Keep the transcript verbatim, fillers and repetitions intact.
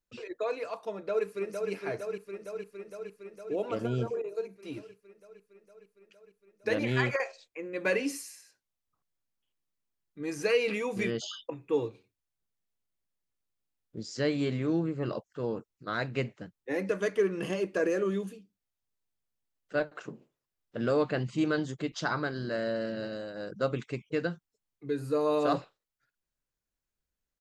الايطالي اقوى من الدوري الفرنسي، دي حاجه، وهم خدوا جميل الدوري الايطالي كتير. تاني جميل حاجه ان باريس مش زي اليوفي بتاع ماشي. الابطال. مش زي اليوفي في الأبطال، معاك جدا. يعني انت فاكر النهائي بتاع ريال ويوفي؟ فاكره، اللي هو كان فيه مانزوكيتش عمل آه، دبل كيك كده، بالظبط. صح؟